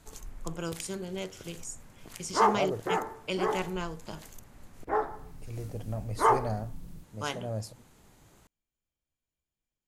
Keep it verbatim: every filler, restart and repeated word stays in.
con producción de Netflix, que se llama El, El Eternauta. El Eternauta, me suena, me bueno. suena eso.